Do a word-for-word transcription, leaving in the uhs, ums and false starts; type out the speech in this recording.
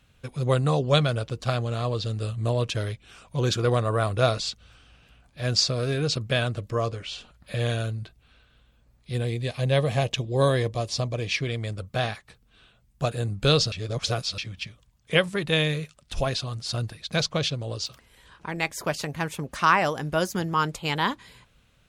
There were no women at the time when I was in the military, or at least they weren't around us. And so it is a band of brothers. And, you know, I never had to worry about somebody shooting me in the back. But in business, there was that to shoot you. Every day, twice on Sundays. Next question, Melissa. Our next question comes from Kyle in Bozeman, Montana.